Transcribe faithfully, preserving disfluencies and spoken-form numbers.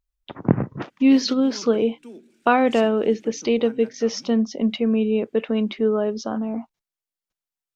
Used loosely, "bardo" is the state of existence intermediate between two lives on Earth.